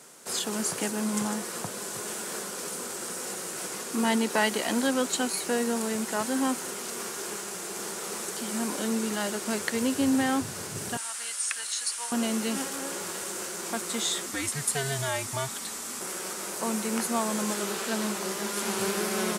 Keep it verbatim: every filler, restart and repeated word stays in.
Geben wir mal. Meine beiden anderen Wirtschaftsvölker, die ich im Garten habe, die haben irgendwie leider keine Königin mehr. Da habe ich jetzt letztes Wochenende praktisch Weißelzellen reingemacht. Und die müssen wir aber noch mal eine Woche lang im Boden.